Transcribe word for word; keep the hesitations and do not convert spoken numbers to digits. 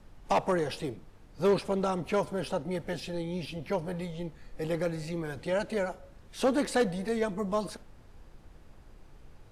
pa përjashtim. Dhe u shpëndam qoftë me shtatë mijë e pesëqind e një, qoftë me ligjin e legalizimeve tjera tjera. Sot e kësaj dite janë përballë